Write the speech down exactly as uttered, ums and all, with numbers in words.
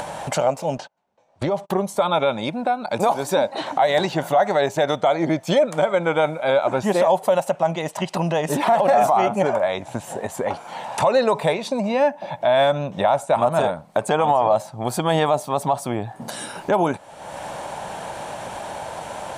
Schranz und. Wie oft brunst du einer daneben dann? Also no. Das ist ja eine ehrliche Frage, weil es ist ja total irritierend, ne? Wenn du dann. Äh, aber Dir ist schon aufgefallen, dass der blanke Estrich drunter ist. Ja, ja, deswegen. Ey, es, ist, es ist echt tolle Location hier. Ähm, ja, ist der Hammer. Erzähl, erzähl doch mal was. Wo sind wir hier? Was, was machst du hier? Jawohl.